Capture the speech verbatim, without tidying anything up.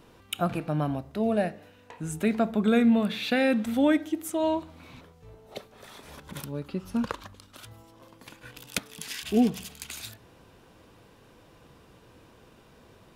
Ok, pa imamo tole. Zdaj pa poglejmo še dvojkico. Dvojkica. Uh.